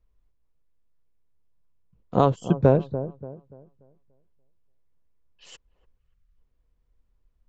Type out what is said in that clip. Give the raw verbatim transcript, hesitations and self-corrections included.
Aa, süper.